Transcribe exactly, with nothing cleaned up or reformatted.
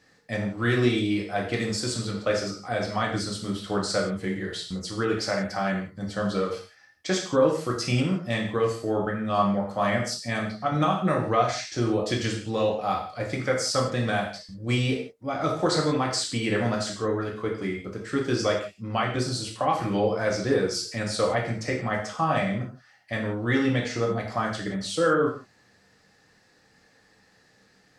and really uh, getting the systems in place as, as my business moves towards seven figures. It's a really exciting time in terms of just growth for team and growth for bringing on more clients. And I'm not in a rush to, to just blow up. I think that's something that we, of course, everyone likes speed. Everyone likes to grow really quickly. But the truth is, like, my business is profitable as it is. And so I can take my time and really make sure that my clients are getting served.